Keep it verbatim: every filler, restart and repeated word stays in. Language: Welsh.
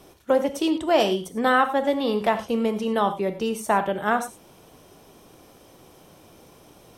Roeddet ti'n dweud na fydden ni'n gallu mynd i nofio dydd Sadwrn a